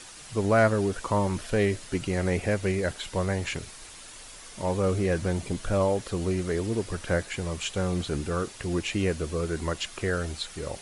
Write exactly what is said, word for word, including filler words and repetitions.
The latter, with calm faith, began a heavy explanation. Although he had been compelled to leave a little protection of stones and dirt to which he had devoted much care and skill.